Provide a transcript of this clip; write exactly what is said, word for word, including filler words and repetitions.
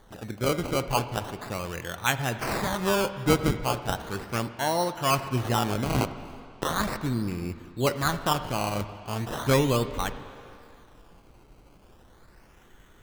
the Go Good Show Podcast Accelerator, I've had several Good Good podcasters from all across the genre now asking me what my thoughts are on solo podcasts.